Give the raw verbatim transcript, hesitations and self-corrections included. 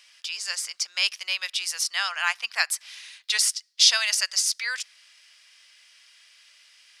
Jesus and to make the name of Jesus known. And I think that's just showing us that the spiritual